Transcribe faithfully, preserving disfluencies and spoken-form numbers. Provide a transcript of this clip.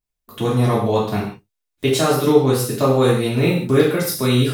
Турні роботи. Під час Другої світової війни Биркертс поїхав